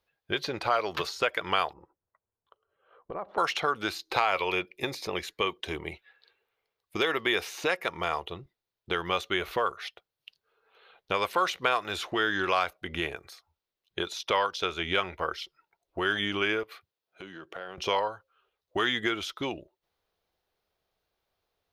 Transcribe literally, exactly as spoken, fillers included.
It's entitled The Second Mountain. When I first heard this title, it instantly spoke to me. For there to be a second mountain, there must be a first. Now, the first mountain is where your life begins. It starts as a young person, where you live, who your parents are, where you go to school.